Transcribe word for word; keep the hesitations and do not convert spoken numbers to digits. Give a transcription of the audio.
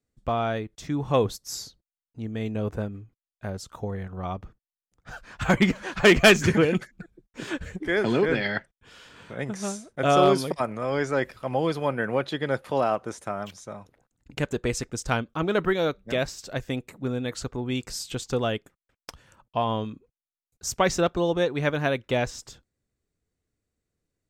by two hosts. You may know them as Corey and Rob. how, are you, how are you guys doing? Good. Hello good. There. Thanks. Uh-huh. It's um, always fun. Always like I'm always wondering what you're gonna pull out this time. So kept it basic this time. I'm gonna bring a yep. guest. I think within the next couple of weeks, just to like, um, spice it up a little bit. We haven't had a guest